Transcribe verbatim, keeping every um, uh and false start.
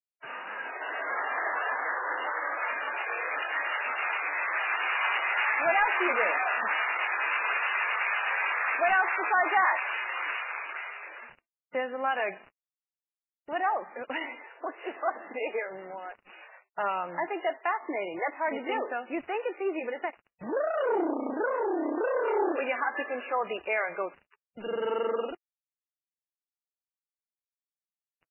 What else do you do? What else besides that? There's a lot of... What else? What do you want to hear more? Um, I think that's fascinating. That's hard to do. So? You think it's easy, but it's like... Well, you have to control the air and go...